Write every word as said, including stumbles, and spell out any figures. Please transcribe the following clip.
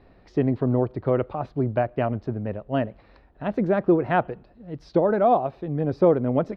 extending from North Dakota, possibly back down into the mid-Atlantic. That's exactly what happened. It started off in Minnesota, and then once it